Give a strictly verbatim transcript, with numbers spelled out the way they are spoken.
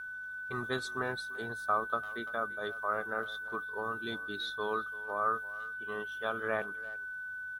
Investments in South Africa by foreigners could only be sold for financial rand.